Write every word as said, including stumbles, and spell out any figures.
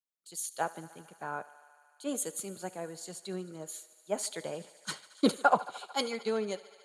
Just stop and think about, "Geez, it seems like I was just doing this yesterday," you know, and you're doing it